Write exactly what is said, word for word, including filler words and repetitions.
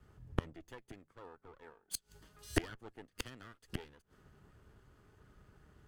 and detecting clerical errors. The applicant cannot gain a